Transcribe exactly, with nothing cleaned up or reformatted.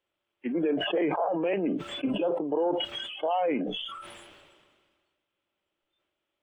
He didn't say how many. He just brought signs.